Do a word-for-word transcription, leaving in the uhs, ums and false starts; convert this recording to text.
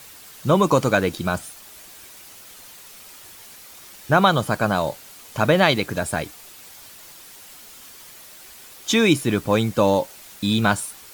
飲むことができます。生の魚を食べないでください。注意するポイントを言います。